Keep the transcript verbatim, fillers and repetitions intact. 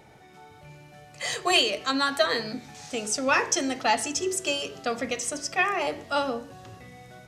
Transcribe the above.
Wait, I'm not done. Thanks for watching The Classy Cheapskate. Don't forget to subscribe. Oh.